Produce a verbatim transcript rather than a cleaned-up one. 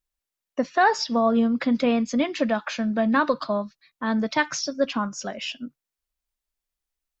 The first volume contains an introduction by Nabokov and the text of the translation.